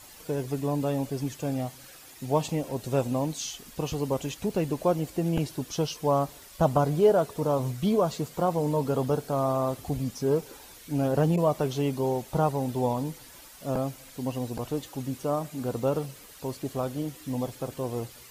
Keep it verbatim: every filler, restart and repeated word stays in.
to jak wyglądają te zniszczenia właśnie od wewnątrz. Proszę zobaczyć, tutaj dokładnie w tym miejscu przeszła ta bariera, która wbiła się w prawą nogę Roberta Kubicy, raniła także jego prawą dłoń. Tu możemy zobaczyć Kubica, Gerber, polskie flagi, numer startowy